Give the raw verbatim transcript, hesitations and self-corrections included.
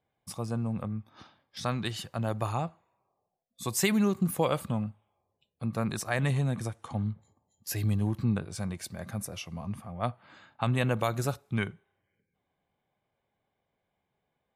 unserer Sendung ähm, stand ich an der Bar, so zehn Minuten vor Öffnung. Und dann ist eine hin und hat gesagt, komm, zehn Minuten, das ist ja nichts mehr, kannst du ja schon mal anfangen, wa? Haben die an der Bar gesagt, nö.